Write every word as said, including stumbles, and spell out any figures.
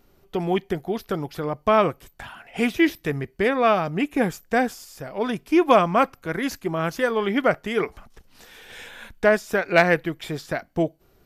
muiden kustannuksella palkitaan. Hei, systeemi pelaa, mikäs tässä? Oli kiva matka Riskimaahan, siellä oli hyvät ilmat. Tässä lähetyksessä pukkaa.